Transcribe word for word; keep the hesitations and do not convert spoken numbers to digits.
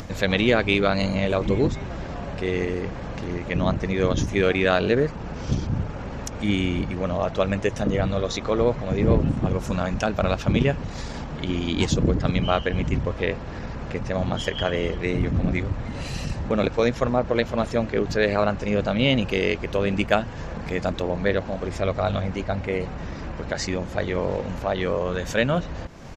enfermería que iban en el autobús, que, que, que no han tenido, han sufrido heridas leves. Y, y bueno, actualmente están llegando los psicólogos, como digo, algo fundamental para las familias, y, y eso pues también va a permitir pues, que, que estemos más cerca de, de ellos, como digo. Bueno, les puedo informar por la información que ustedes habrán tenido también y que, que todo indica, que tanto bomberos como policía local nos indican que, pues, que ha sido un fallo, un fallo de frenos.